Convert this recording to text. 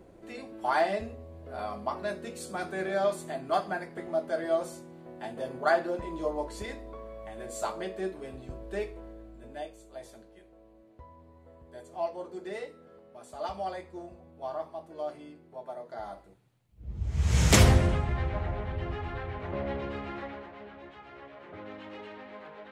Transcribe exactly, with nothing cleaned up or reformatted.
The wine, uh, magnetic materials and not magnetic materials, and then write down in your worksheet and then submit it when you take the next lesson kit. That's all for today. Wassalamualaikum warahmatullahi wabarakatuh.